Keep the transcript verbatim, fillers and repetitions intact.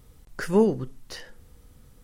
kvot